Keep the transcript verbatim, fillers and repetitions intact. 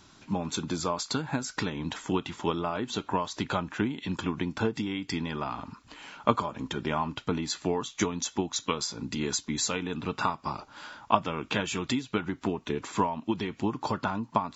Monsoon disaster has claimed forty-four lives across the country, including thirty-eight in Ilam. According to the Armed Police Force Joint Spokesperson D S P Sailendra Thapa, other casualties were reported from Udaipur, Khotang,